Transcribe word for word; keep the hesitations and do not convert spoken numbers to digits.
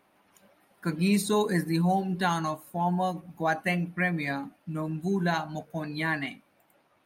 Kagiso is the hometown of former Gauteng Premier Nomvula Mokonyane.